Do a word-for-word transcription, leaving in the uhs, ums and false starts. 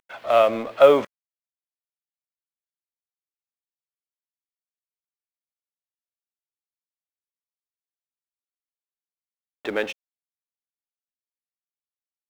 um, over dimension.